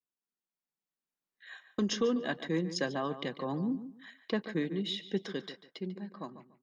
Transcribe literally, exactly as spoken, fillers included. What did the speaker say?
Und schon ertönt sehr laut der Gong, der König betritt den Balkon.